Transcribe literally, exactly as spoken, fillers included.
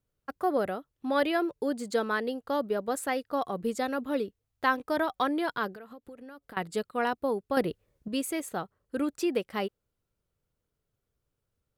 ଆକବର ମରିୟମ ଉଜ୍ ଜମାନୀଙ୍କ ବ୍ୟବସାୟିକ ଅଭିଯାନ ଭଳି ତାଙ୍କର ଅନ୍ୟ ଆଗ୍ରହପୂର୍ଣ୍ଣ କାର୍ଯ୍ୟକଳାପ ଉପରେ ବିଶେଷ ରୁଚି ଦେଖାଇ ।